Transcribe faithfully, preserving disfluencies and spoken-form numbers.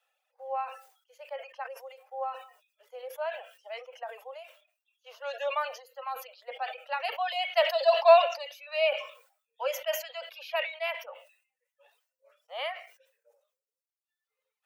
Quoi? Qui c'est qui a déclaré voler quoi? Le téléphone? J'ai rien déclaré voler. Si je le demande justement, c'est que je ne l'ai pas déclaré voler, tête de con que tu es. Oh, espèce de quiche à lunettes. Hein?